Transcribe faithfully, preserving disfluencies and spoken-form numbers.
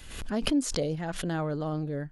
I can stay half an hour longer.